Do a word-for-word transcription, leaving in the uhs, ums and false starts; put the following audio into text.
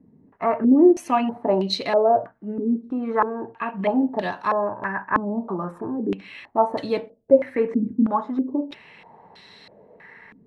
é, não só em frente, ela meio que já adentra a, a, a orla, sabe? Nossa, e é perfeito, um monte de